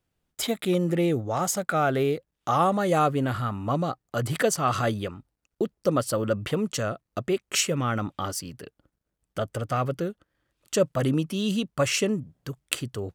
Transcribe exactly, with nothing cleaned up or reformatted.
पथ्यकेन्द्रे वासकाले आमयाविनः मम अधिकसाहाय्यम्, उत्तमसौलभ्यं च अपेक्ष्यमाणम् आसीत्, तत्र तावत् च परिमितीः पश्यन् दुःखितोऽपि।